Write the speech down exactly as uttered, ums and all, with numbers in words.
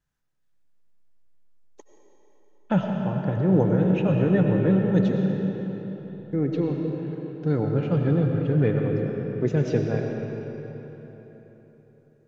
还好吧，感觉我们上学那会儿没有那么卷，就就，对，我们上学那会儿真没那么卷，不像现在。